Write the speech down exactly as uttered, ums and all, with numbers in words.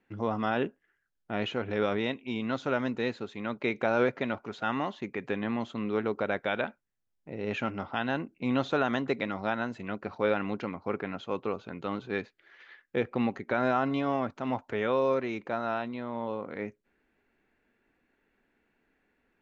nos va mal, a ellos les va bien. Y no solamente eso, sino que cada vez que nos cruzamos y que tenemos un duelo cara a cara, eh, ellos nos ganan. Y no solamente que nos ganan, sino que juegan mucho mejor que nosotros. Entonces es como que cada año estamos peor y cada año